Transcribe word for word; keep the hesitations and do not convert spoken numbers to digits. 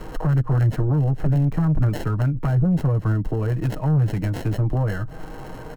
quite according to rule, for the incompetent servant, by whomsoever employed, is always against his employer.